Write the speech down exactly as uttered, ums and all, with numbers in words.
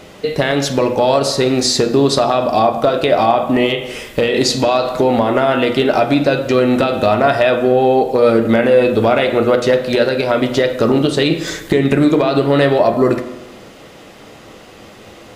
thanks Balkaur Singh Sidhu साहब आपका कि आपने इस बात को माना, लेकिन अभी तक जो इनका गाना है वो मैंने दोबारा एक मरतबा चेक किया था कि हाँ भी चेक करूँ तो सही कि इंटरव्यू के बाद उन्होंने वो अपलोड